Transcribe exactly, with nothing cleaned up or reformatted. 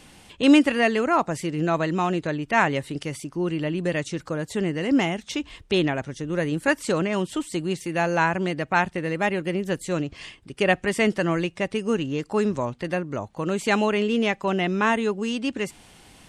E mentre dall'Europa si rinnova il monito all'Italia affinché assicuri la libera circolazione delle merci, pena la procedura di infrazione e un susseguirsi d'allarme da parte delle varie organizzazioni che rappresentano le categorie coinvolte dal blocco. Noi siamo ora in linea con Mario Guidi, presidente